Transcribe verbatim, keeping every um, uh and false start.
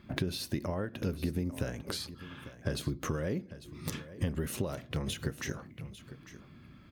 Practice the art of giving thanks as we pray and reflect on Scripture.